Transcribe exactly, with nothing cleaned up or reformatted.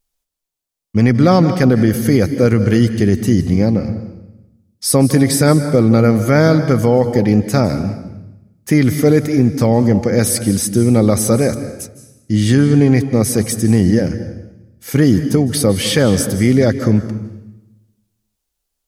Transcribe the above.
Men ibland kan det bli feta rubriker i tidningarna. Som till exempel när en väl bevakad intern, tillfälligt intagen på Eskilstuna lasarett i juni nittonhundrasextionio, fritogs av tjänstvilliga kump-